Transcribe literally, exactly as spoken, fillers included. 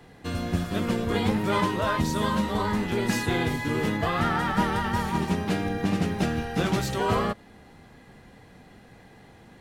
And the wind felt like someone just said goodbye. There was storm.